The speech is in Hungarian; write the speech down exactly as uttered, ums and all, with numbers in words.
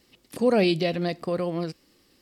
Korai gyermekkorom